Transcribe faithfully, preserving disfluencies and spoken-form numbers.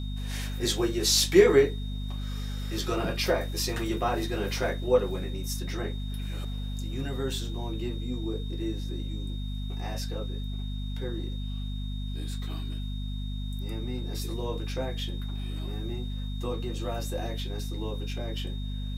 is what your spirit is going to attract. The same way your body's going to attract water when it needs to drink. Yeah. The universe is going to give you what it is that you ask of it. Period. It's coming. You know what I mean? That's the law of attraction. Yeah. You know what I mean? Thought gives rise to action. That's the law of attraction.